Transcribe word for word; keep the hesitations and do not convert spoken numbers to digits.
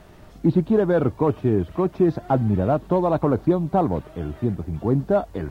Y si quiere ver coches, coches, admirará toda la colección Talbot, el ciento cincuenta, el